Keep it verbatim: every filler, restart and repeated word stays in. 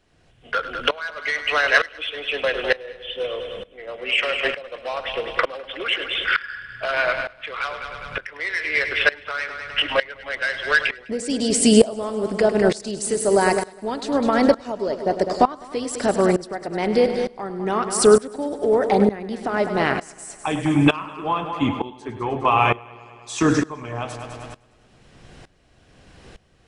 don't have a game plan. Everything's changing by the minute. So, you know, we try to think out of the box and come up with solutions uh, to help the community at the same time keep my, my guys working. The C D C, along with Governor Steve Sisolak, want to remind the public that the cloth face coverings recommended are not surgical or N ninety-five masks. I do not want people to go buy surgical masks